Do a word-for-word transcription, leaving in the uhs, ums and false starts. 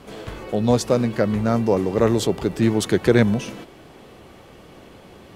o no están encaminando a lograr los objetivos que queremos.